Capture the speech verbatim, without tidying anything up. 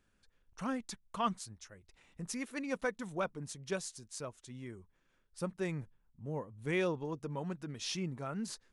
Try to concentrate and see if any effective weapon suggests itself to you. Something more available at the moment than machine guns,